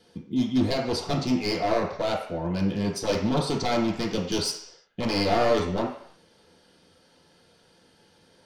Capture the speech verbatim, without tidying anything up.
you, you have this hunting A R platform, and it's like most of the time you think of just an A R as one